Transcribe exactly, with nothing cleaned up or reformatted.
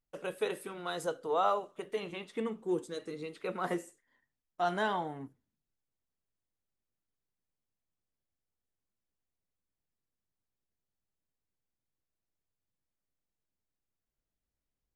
Você prefere filme mais atual? Porque tem gente que não curte, né? Tem gente que é mais. Ah, não.